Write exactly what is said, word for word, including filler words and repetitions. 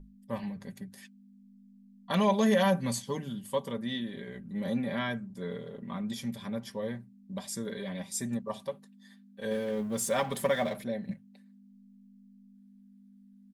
فاهمك اكيد. انا والله قاعد مسحول الفتره دي، بما اني قاعد آه، ما عنديش امتحانات شويه، بحسد يعني احسدني براحتك. آه، بس قاعد بتفرج على افلام يعني.